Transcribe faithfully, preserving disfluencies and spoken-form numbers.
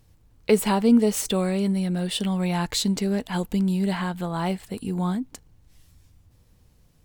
Is having this story and the emotional reaction to it helping you to have the life that you want?